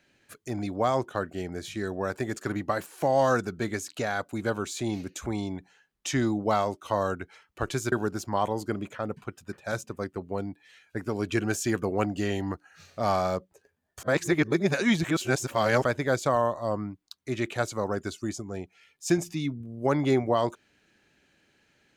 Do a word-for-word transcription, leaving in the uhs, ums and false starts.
in the wild card game this year, where I think it's going to be by far the biggest gap we've ever seen between two wild card participants, where this model is going to be kind of put to the test of like the one, like the legitimacy of the one game. Uh, I think I saw um, A J Cassavell write this recently. Since the one game wild